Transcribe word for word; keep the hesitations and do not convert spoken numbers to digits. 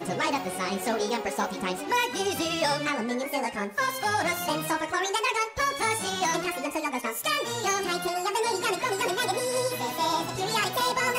to light up the sign. Sodium for salty times, magnesium, aluminium, silicon, phosphorus, and sulfur, chlorine, then argon, potassium, and calcium, so young goes down, scandium, titanium, vanadium, and chromium, and manganese. This is the periodic table.